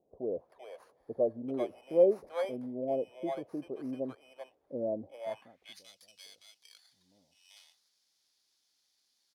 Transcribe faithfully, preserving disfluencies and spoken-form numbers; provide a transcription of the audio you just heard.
twist. twist. Because you need because it straight, straight and you want it super, super, super even. even. And that's not too bad.